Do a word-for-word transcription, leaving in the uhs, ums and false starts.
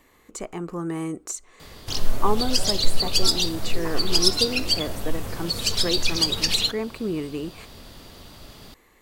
to implement almost like second nature money saving tips that have come straight from my Instagram community.